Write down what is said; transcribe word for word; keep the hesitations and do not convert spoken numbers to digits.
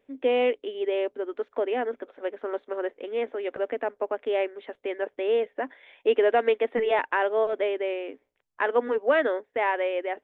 skincare y de productos coreanos, que tú sabes que son los mejores en eso. Yo creo que tampoco aquí hay muchas tiendas de esa, y creo también que sería algo de, de algo muy bueno, o sea, de, de